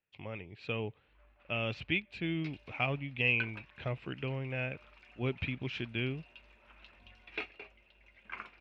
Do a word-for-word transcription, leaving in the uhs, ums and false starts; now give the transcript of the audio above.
money. So uh, speak to how you gain comfort doing that, what people should do.